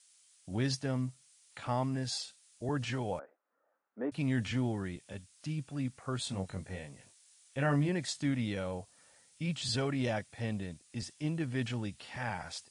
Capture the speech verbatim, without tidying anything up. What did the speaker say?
wisdom, calmness, or joy, making your jewelry a deeply personal companion. In our Munich studio, each zodiac pendant is individually cast